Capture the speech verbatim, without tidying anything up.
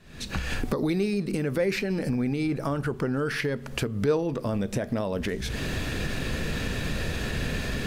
But we need innovation and we need entrepreneurship to build on the technologies.